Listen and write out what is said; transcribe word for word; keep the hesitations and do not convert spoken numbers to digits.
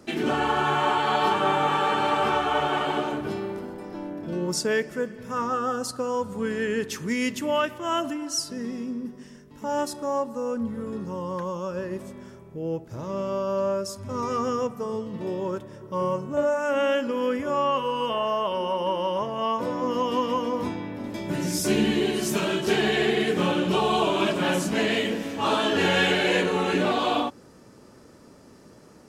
O sacred Pasch, of which we joyfully sing, Pasch of the new life, O Pasch of the Lord, Alleluia. This is the day the Lord has made, Alleluia.